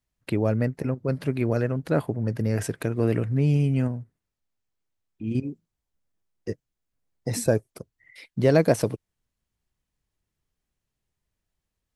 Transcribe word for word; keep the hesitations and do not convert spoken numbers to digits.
Que igualmente lo encuentro que igual era un trabajo, porque me tenía que hacer cargo de los niños y... e- Exacto. Ya la casa,